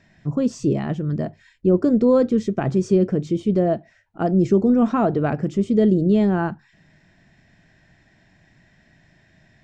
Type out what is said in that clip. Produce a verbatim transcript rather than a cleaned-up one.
会写啊什么的，有更多就是把这些可持续的啊、呃，你说公众号对吧？可持续的理念啊。